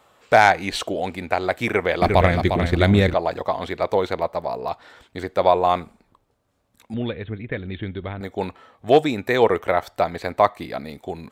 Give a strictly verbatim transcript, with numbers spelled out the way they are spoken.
pääisku onkin tällä kirveellä parempi kuin sillä miekalla, joka on sillä toisella tavalla. Ja sitten tavallaan mulle esimerkiksi itselleni syntyi vähän niin kuin Vovin teorycraftaamisen takia niin kuin